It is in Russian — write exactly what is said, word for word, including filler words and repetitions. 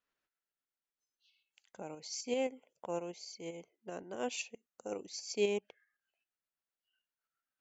карусель карусель на нашей карусель